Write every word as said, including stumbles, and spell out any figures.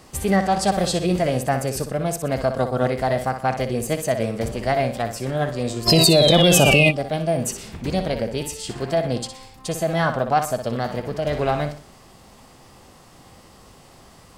Stina Tarcea, președintele instanței supreme, spune că procurorii care fac parte din secția de investigare a infracțiunilor din justiție trebuie să fie independenți, bine pregătiți și puternici. C S M a aprobat săptămâna trecută regulament